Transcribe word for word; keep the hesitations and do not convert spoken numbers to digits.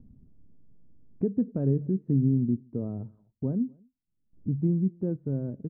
¿Qué te parece si yo invito a Juan y tú invitas a